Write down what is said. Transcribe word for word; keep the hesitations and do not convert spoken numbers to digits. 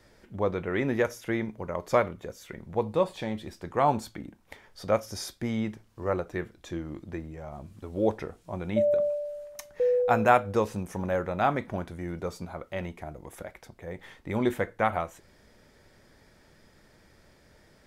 whether they're in the jet stream or they're outside of the jet stream. What does change is the ground speed. So that's the speed relative to the, um, the water underneath them. And that doesn't, from an aerodynamic point of view, doesn't have any kind of effect, okay? The only effect that has